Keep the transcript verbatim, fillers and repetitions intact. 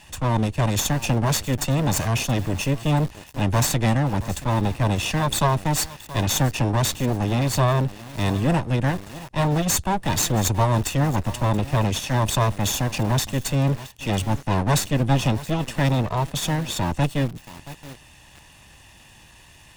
Tuolumne County Search and Rescue Team is Ashley Bujikian, an investigator with the Tuolumne County Sheriff's Office and a Search and Rescue Liaison and Unit Leader, and Lee Spokus, who is a volunteer with the Tuolumne County Sheriff's Office Search and Rescue Team. She is with the Rescue Division Field Training Officer, so thank you.